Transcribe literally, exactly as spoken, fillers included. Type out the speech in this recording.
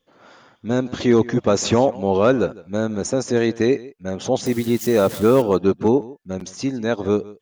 Même préoccupation morale, même sincérité, même sensibilité à fleur de peau, même style nerveux.